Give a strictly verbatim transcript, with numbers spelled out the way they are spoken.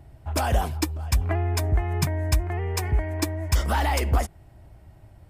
Badam. Voilà, il passe.